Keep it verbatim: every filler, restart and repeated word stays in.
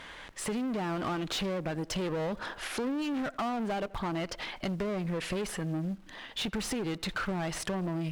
sitting down on a chair by the table, flinging her arms out upon it, and burying her face in them, she proceeded to cry stormily.